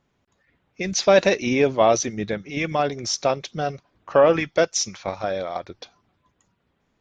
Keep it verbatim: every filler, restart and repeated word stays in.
In zweiter Ehe war sie mit dem ehemaligen Stuntman Curly Batson verheiratet.